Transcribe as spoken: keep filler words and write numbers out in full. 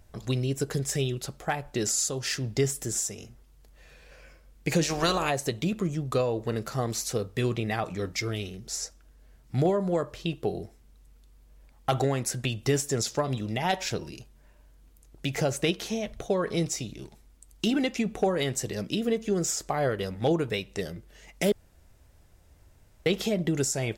We need to continue to practice social distancing. Because you realize the deeper you go when it comes to building out your dreams, more and more people are going to be distanced from you naturally because they can't pour into you. Even if you pour into them, even if you inspire them, motivate them, and they can't do the same